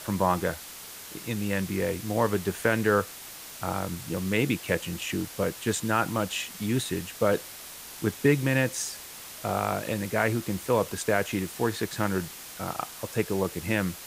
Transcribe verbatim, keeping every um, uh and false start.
from Bonga in the N B A. More of a defender, um, you know, maybe catch and shoot, but just not much usage. But with big minutes uh, and a guy who can fill up the stat sheet at forty-six hundred, uh, I'll take a look at him.